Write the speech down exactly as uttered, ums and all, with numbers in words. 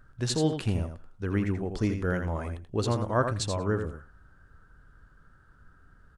This old camp, the reader will please bear in mind, was on the Arkansas River.